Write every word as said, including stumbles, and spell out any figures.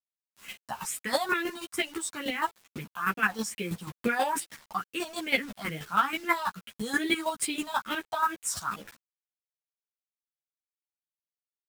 Der er stadig mange nye ting, du skal lære, men arbejdet skal jo gøres, og indimellem er det regnvejr og kedelige rutiner, og der er travlt.